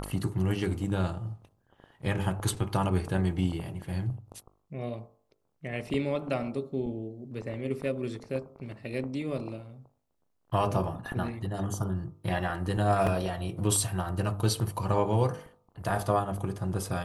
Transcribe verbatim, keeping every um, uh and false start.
في تكنولوجيا جديدة احنا القسم بتاعنا بيهتم بيه، يعني فاهم. اه، يعني في مواد عندكم بتعملوا فيها بروجكتات من الحاجات دي ولا اه طبعا احنا ليه؟ عندنا مثلا، يعني عندنا، يعني بص احنا عندنا قسم في كهرباء باور. انت عارف طبعا انا في كلية هندسة